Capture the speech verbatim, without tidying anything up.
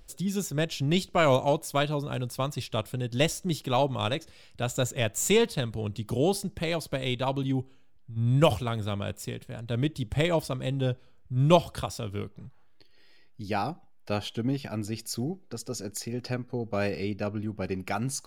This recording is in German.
dieses Match nicht bei All Out zwanzig einundzwanzig stattfindet, lässt mich glauben, Alex, dass das Erzähltempo und die großen Payoffs bei A E W noch langsamer erzählt werden, damit die Payoffs am Ende noch krasser wirken. Ja, da stimme ich an sich zu, dass das Erzähltempo bei A E W bei den ganz